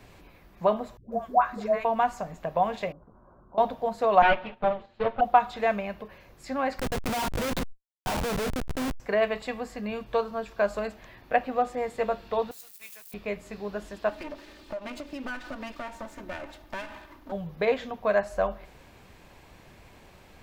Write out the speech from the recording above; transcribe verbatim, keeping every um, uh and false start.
Vamos compartilhar informações, tá bom, gente? Conto com o seu like, com o seu compartilhamento. Se não é inscrito aqui na frente, aproveita e se inscreve, ativa o sininho, todas as notificações, para que você receba todos os vídeos aqui, que é de segunda a sexta-feira. Comente aqui embaixo também qual é a sua cidade, tá? Um beijo no coração.